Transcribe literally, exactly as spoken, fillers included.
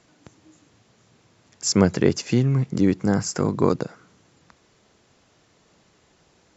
смотреть фильмы девятнадцатого года